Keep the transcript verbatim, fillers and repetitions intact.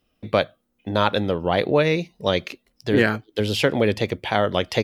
but not in the right way. Like there, yeah. there's a certain way to take a power, like take